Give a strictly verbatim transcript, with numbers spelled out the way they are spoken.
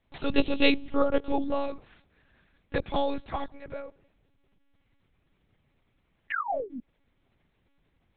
So this is a vertical love that Paul is talking about.